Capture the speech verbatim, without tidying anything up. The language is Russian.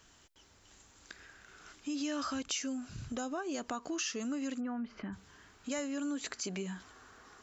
Я хочу. Давай я покушаю, и мы вернемся. Я вернусь к тебе.